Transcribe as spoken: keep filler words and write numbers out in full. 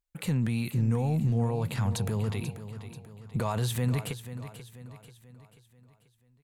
can be no moral accountability. God is vindicated.